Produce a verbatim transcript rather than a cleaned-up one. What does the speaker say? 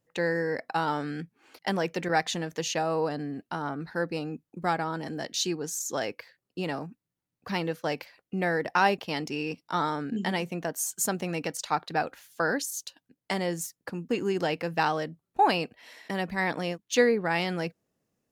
um and like the direction of the show and um her being brought on, and that she was like, you know, kind of like nerd eye candy, um mm-hmm. and I think that's something that gets talked about first and is completely like a valid point. And apparently Jeri Ryan like